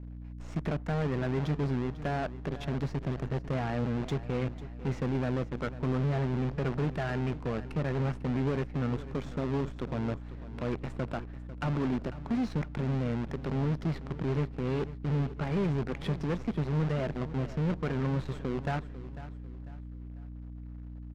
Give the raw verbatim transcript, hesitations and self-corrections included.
Si trattava della legge cosiddetta trecentosettantasette A, una legge che risaliva all'epoca coloniale dell'impero britannico e che era rimasta in vigore fino allo scorso agosto, quando poi è stata abolita. Così sorprendente per molti scoprire che in un paese per certi versi così moderno come Singapore l'omosessualità